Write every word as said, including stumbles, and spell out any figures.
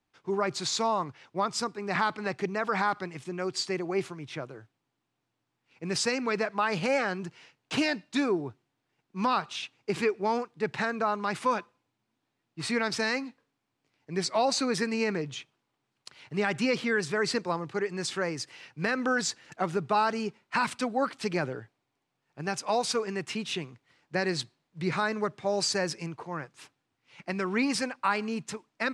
who writes a song wants something to happen that could never happen if the notes stayed away from each other. In the same way that my hand can't do much if it won't depend on my foot. You see what I'm saying? And this also is in the image. And the idea here is very simple. I'm going to put it in this phrase. Members of the body have to work together. And that's also in the teaching that is behind what Paul says in Corinth. And the reason I need to